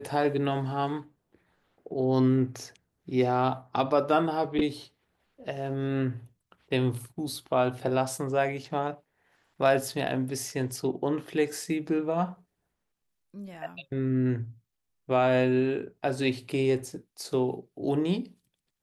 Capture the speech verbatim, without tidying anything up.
teilgenommen haben. Und ja, aber dann habe ich ähm, den Fußball verlassen, sage ich mal, weil es mir ein bisschen zu unflexibel war. Ja. Ähm, Weil, also ich gehe jetzt zur Uni